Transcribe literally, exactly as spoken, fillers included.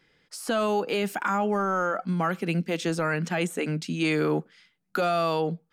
So if our marketing pitches are enticing to you, go,